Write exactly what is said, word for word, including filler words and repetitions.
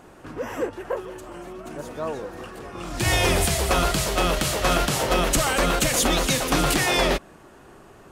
Let's go. Dance, uh, uh, uh, uh, try to catch me if you can.